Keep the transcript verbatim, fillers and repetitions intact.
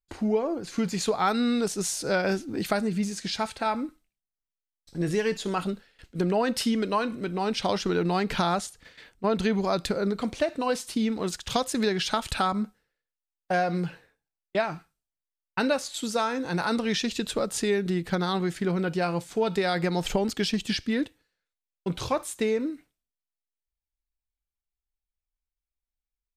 pur. Es fühlt sich so an. Es ist, äh, ich weiß nicht, wie sie es geschafft haben, eine Serie zu machen mit einem neuen Team, mit neuen, mit neuen Schauspielern, mit einem neuen Cast, neuen Drehbuchautor, ein komplett neues Team und es trotzdem wieder geschafft haben, ähm, ja, anders zu sein, eine andere Geschichte zu erzählen, die, keine Ahnung, wie viele hundert Jahre vor der Game of Thrones Geschichte spielt und trotzdem